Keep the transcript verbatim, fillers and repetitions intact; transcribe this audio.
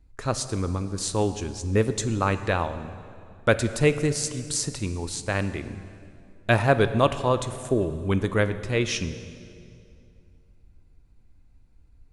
Custom among the soldiers never to lie down, but to take their sleep sitting or standing, a habit not hard to form when the gravitation